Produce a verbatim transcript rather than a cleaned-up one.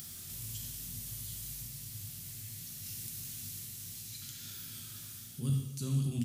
واتقوا